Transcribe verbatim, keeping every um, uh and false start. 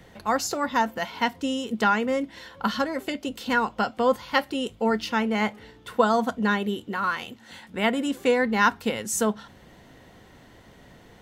Our store has the Hefty Diamond, one hundred fifty count, but both Hefty or Chinette, twelve ninety-nine. Vanity Fair napkins. So